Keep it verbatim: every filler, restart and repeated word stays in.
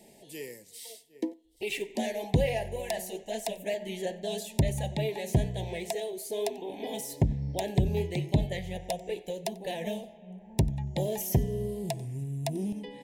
Eles chuparam boi, agora só tá sofrendo dos adossos. Essa pena é santa, mas eu sou um bom moço. Quando me dei conta já papei todo o caró. Osso.